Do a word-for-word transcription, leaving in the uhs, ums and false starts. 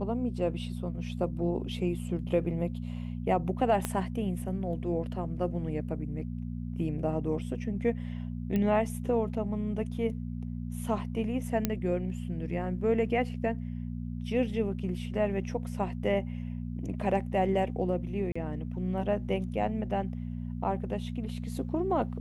olamayacağı bir şey sonuçta bu şeyi sürdürebilmek. Ya bu kadar sahte insanın olduğu ortamda bunu yapabilmek diyeyim daha doğrusu. Çünkü üniversite ortamındaki sahteliği sen de görmüşsündür. Yani böyle gerçekten cır cıvık ilişkiler ve çok sahte karakterler olabiliyor yani. Bunlara denk gelmeden arkadaşlık ilişkisi kurmak